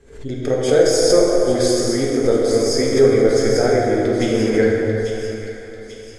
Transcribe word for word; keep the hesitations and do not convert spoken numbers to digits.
Il processo fu istruito dal Consiglio universitario di Tubinga.